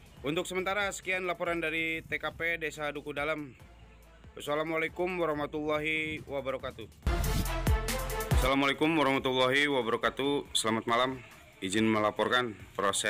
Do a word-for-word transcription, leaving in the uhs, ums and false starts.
Untuk sementara sekian laporan dari T K P Desa Duku Dalam. Wassalamualaikum warahmatullahi wabarakatuh. Assalamualaikum warahmatullahi wabarakatuh. Selamat malam. Izin melaporkan proses